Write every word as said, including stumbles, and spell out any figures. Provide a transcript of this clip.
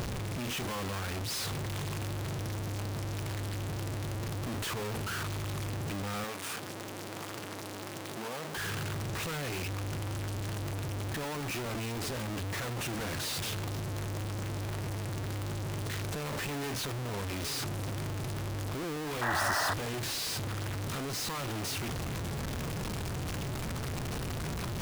each of our lives. We talk, love, work, play, go on journeys and come to rest. There are periods of noise, but always the space and the silence we